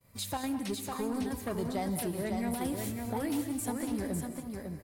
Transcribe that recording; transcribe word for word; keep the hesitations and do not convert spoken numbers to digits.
Find this cool enough for the Gen Zer in your life, or even something you're